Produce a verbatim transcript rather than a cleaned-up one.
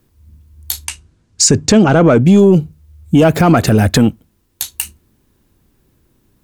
Sittin a raba biyu ya kama talatin.